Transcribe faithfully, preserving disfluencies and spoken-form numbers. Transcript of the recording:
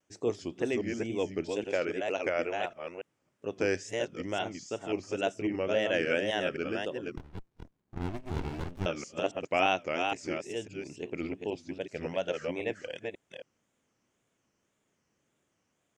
discorso televisivo per cercare di placare una protesta di massa, forse la primavera iraniana delle è stata strappata, anche se si aggiunge presupposti perché non vada a finire bene.